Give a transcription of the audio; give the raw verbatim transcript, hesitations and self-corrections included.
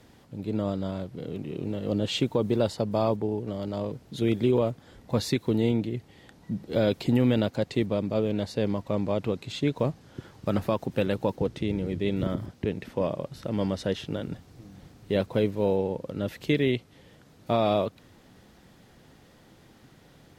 wengine wana wanashikwa bila sababu na wanazuiliwa kwa siku nyingi, uh, kinyume na katiba ambayo inasema kwamba watu wakishikwa wanafaa kupelekwa kotini within uh, twenty-four hours ama masaa ishirini na nne. Ya kwa hivyo nafikiri uh,